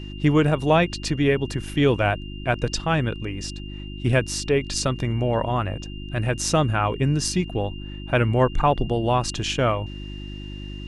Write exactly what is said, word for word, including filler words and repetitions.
He would have liked to be able to feel that, at the time at least, he had staked something more on it, and had somehow, in the sequel, had a more palpable loss to show.